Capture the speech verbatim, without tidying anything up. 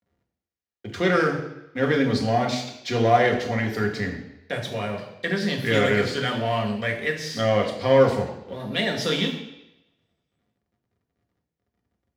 Twitter and everything was launched July of twenty thirteen. That's wild. It doesn't even feel yeah, like it it's been that long. Like it's no, it's powerful. Well, man, so you